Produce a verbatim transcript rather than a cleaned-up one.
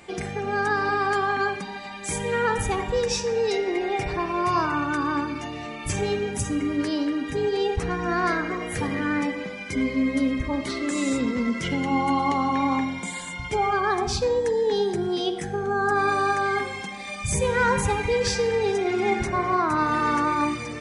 一颗小小的石头，轻轻地踏在泥土之中。我是一颗小小的石头。